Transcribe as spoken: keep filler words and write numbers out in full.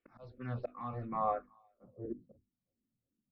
husband of the Honored Mod.